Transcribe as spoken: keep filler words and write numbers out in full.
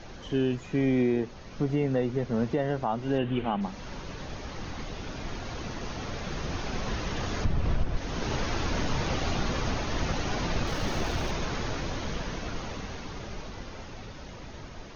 是去附近的一些可能健身房之类的地方嘛。